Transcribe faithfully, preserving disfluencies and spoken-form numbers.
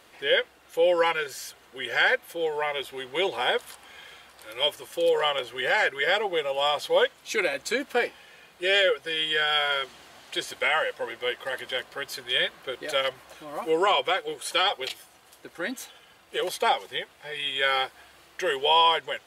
Yeah, four runners we had, four runners we will have. And of the four runners we had, we had a winner last week. Should have had two, Pete. Yeah, the uh, just the barrier probably beat Crackerjack Prince in the end. But yep. um, All right. we'll roll back. We'll start with... The Prince? Yeah, we'll start with him. He uh, drew wide, went